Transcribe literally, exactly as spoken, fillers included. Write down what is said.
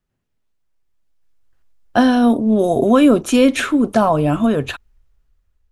呃，我我有接触到，然后有尝